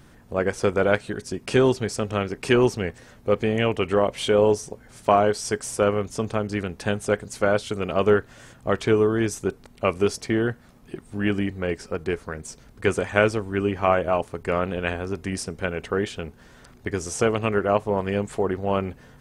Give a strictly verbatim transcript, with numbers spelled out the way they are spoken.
Like I said, that accuracy kills me sometimes, it kills me, but being able to drop shells like five, six, seven, sometimes even ten seconds faster than other artilleries that of this tier, it really makes a difference, because it has a really high alpha gun and it has a decent penetration, because the seven hundred alpha on the M forty-one